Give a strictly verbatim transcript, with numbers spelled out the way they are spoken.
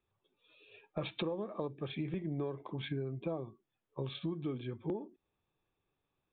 Es troba al Pacífic nord-occidental: el sud del Japó.